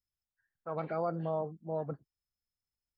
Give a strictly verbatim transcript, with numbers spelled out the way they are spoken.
kawan-kawan mau mau